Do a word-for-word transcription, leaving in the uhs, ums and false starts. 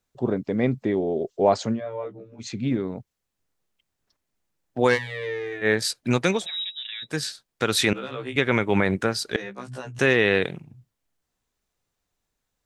recurrentemente o, o has soñado algo muy seguido? Pues no tengo suficientes, pero siendo la lógica que me comentas, es bastante